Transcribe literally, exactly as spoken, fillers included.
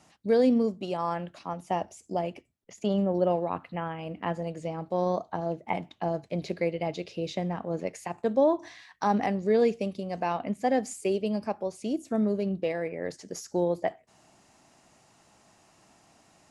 really move beyond concepts like seeing the Little Rock Nine as an example of, ed, of integrated education that was acceptable, um, and really thinking about, instead of saving a couple seats, removing barriers to the schools that